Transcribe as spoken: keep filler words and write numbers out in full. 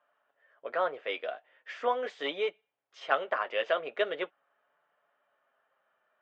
我告诉你飞哥，双十一强打折商品根本就